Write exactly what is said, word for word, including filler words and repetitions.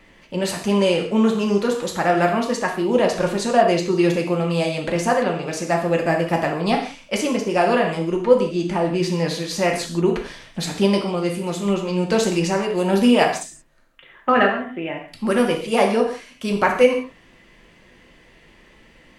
Y nos atiende unos minutos pues, para hablarnos de esta figura. Es profesora de Estudios de Economía y Empresa de la Universidad Oberta de Cataluña. Es investigadora en el grupo Digital Business Research Group. Nos atiende, como decimos, unos minutos. Elizabeth, buenos días. Hola, buenos días. Bueno, decía yo que imparten